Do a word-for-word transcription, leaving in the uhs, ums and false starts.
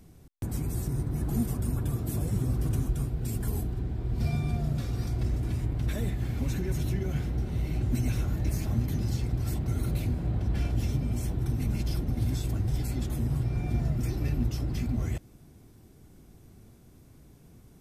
Hey, undskyld, jeg forstyrrer. Men jeg har et flammende tilbud fra Burger King. Lige nu får du nemlig to meals for niogfirs kroner. Vel mellem to chicken